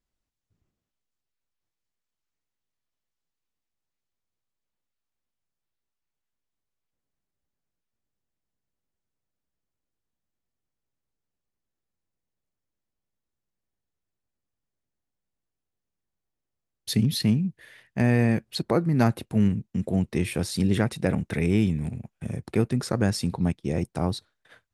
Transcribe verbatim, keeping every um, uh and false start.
Sim, sim. É, você pode me dar, tipo, um, um contexto assim? Eles já te deram um treino? É, porque eu tenho que saber, assim, como é que é e tal.